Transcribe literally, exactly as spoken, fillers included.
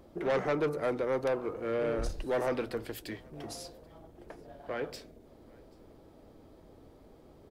one hundred and another uh, one hundred fifty. Yes. Right?